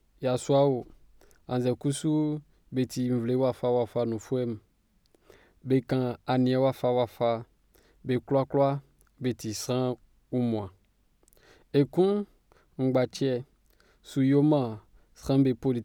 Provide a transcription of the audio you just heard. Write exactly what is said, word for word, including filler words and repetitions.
Yasuau anzekusu beti mvlei wafa wafa nufuem bekan ania wafa wafa bekloakloa beti san umua ekun mgbatie suyoma sanbe